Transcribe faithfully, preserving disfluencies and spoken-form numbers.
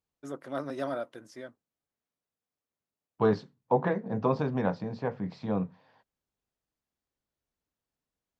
Es lo que más me llama la atención. Pues, ok, entonces mira, ciencia ficción.